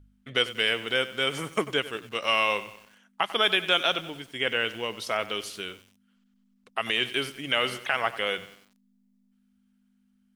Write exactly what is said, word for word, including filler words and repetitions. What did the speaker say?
best man, but that, that's a little different. But um, I feel like they've done other movies together as well besides those two. I mean, it's, it's you know, it's kind of like a